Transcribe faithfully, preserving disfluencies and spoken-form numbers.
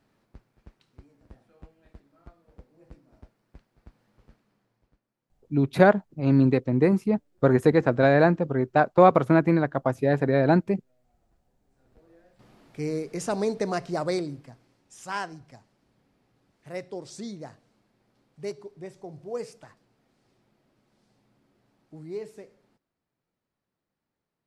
Luchar en mi independencia, porque sé que saldrá adelante, porque ta- toda persona tiene la capacidad de salir adelante. Que esa mente maquiavélica, sádica, retorcida, de- descompuesta, hubiese